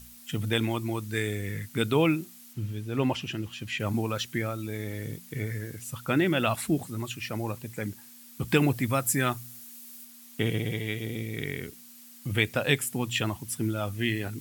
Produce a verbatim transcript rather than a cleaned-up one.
יש הבדל מאוד מאוד גדול, וזה לא משהו שאני חושב שאמור להשפיע על שחקנים, אלא הפוך, זה משהו שאמור לתת להם יותר מוטיבציה, ואת האקסטרות שאנחנו צריכים להביא